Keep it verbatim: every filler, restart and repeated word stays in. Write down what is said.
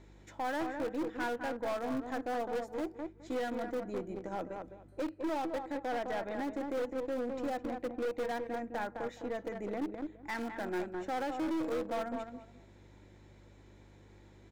সরাসরি হালকা গরম থাকা অবস্থায় শিরার মধ্যে দিয়ে দিতে হবে। একটু অপেক্ষা করা যাবে না যে তেল থেকে উঠিয়ে আপনি একটা প্লেটে রাখলেন তারপর শিরাতে দিলেন, এমনটা নয়। সরাসরি ওই গরম